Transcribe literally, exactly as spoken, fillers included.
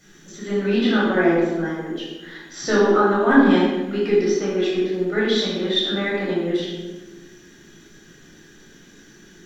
and regional varieties in language. So, on the one hand, we could distinguish between British English, American English,